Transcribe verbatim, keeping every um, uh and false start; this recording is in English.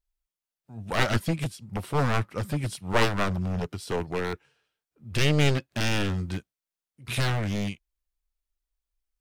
I think it's before, after, I think it's right around the moon episode where Damon and Carrie